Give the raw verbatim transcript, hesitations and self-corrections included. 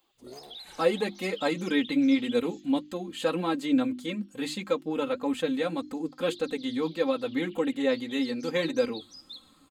ಐದಕ್ಕೆ ಐದು ರೇಟಿಂಗ್ ನೀಡಿದರು ಮತ್ತು ಶರ್ಮಾಜಿ ನಮ್ಕೀನ್, ರಿಷಿ ಕಪೂರರ ಕೌಶಲ್ಯ ಮತ್ತು ಉತ್ಕೃಷ್ಟತೆಗೆ ಯೋಗ್ಯವಾದ ಬೀಳ್ಕೊಡುಗೆಯಾಗಿದೆ ಎಂದು ಹೇಳಿದರು.